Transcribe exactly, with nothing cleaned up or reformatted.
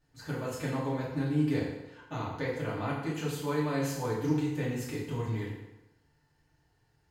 Hrvatske nogometne lige, a Petra Martić osvojila je svoj drugi teniski turnir.